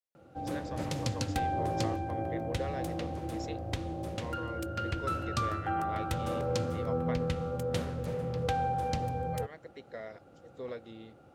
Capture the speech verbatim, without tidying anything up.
saya sosok-sosok si calon pemimpin muda lah gitu untuk ngisi role-role berikut gitu yang emang lagi di open. Nah, apa namanya ketika itu lagi